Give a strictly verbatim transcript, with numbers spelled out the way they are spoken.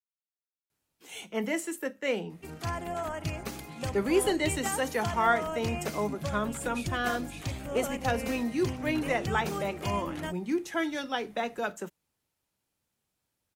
And this is the thing. The reason this is such a hard thing to overcome sometimes is because when you bring that light back on, when you turn your light back up to